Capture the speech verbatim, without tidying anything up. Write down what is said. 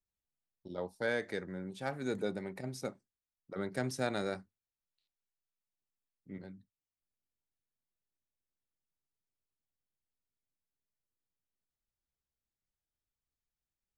لو فاكر من مش عارف ده ده, ده من كام سنة. ده من كام سنة ده. من